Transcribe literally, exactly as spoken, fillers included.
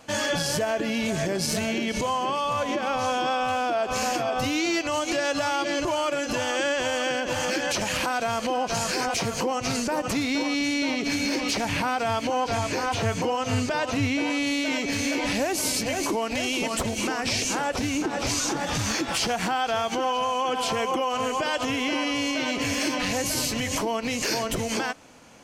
ذریح زیبایت دین و دلم برده که حرم و که گنبدی که حرم و که گنبدی حس کنی تو مشهدی که حرم و که گنبدی حس میکنی تو مشهدی